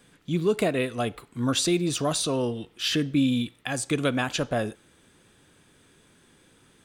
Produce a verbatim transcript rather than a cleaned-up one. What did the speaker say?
You look at it like Mercedes Russell should be as good of a matchup as